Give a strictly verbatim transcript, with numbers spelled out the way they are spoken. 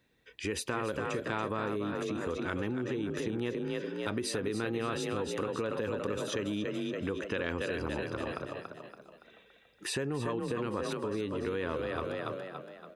že stále očekává její příchod a nemůže jí přimět, aby se vymanila z toho prokletého prostředí, do kterého se zamotala. Ksenu Houtenova zpověď dojala.